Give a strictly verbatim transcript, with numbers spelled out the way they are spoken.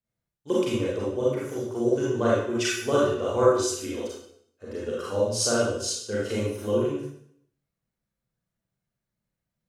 looking at the wonderful golden light which flooded the harvest field, and in the calm silence there came floating